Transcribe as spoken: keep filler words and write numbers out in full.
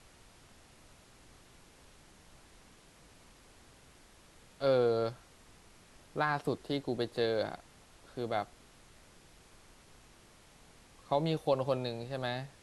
เออล่าสุดที่กูไปเจออะคือแบบเขามีคนคนหนึ่งใช่ไหม